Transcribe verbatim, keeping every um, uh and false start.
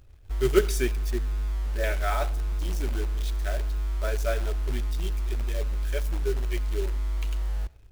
Berücksichtigt der Rat diese Möglichkeit bei seiner Politik in der betreffenden Region?